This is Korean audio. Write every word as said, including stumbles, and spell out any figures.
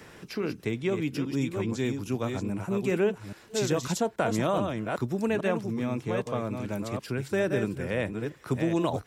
수출 대기업 위주의 경제 구조가 갖는 한계를 지적하셨다면 그 부분에 대한 분명한 개혁 방안들을 제출했어야 되는데 그 부분은